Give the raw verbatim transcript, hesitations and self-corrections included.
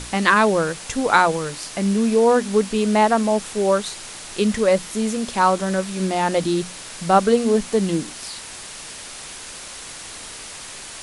an hour, two hours, and New York would be metamorphosed into a seething cauldron of humanity, bubbling with the news.